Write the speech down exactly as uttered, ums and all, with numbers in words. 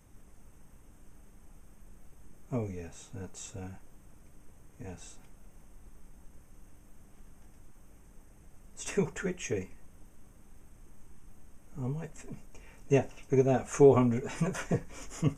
Oh yes, that's uh, yes. Still twitchy. I might think, yeah, look at that, four hundred.